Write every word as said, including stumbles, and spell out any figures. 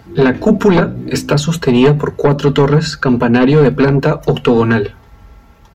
La cúpula está sostenida por cuatro torres campanario de planta octogonal.